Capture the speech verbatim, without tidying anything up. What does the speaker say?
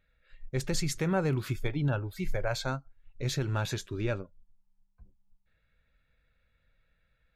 Este sistema de luciferina luciferasa es el más estudiado.